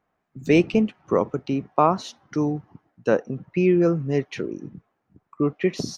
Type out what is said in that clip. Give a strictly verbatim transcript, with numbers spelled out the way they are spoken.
Vacant property passed to the Imperial Military Crutists